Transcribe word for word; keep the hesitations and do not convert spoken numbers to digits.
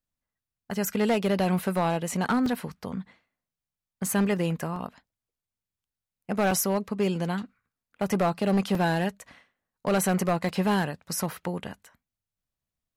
Att jag skulle lägga det där hon förvarade sina andra foton. Men sen blev det inte av. Jag bara såg på bilderna, la tillbaka dem i kuvertet och la sen tillbaka kuvertet på soffbordet.